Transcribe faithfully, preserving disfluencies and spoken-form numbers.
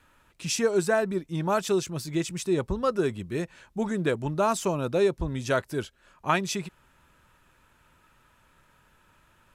Kişiye özel bir imar çalışması geçmişte yapılmadığı gibi bugün de bundan sonra da yapılmayacaktır. Aynı şekilde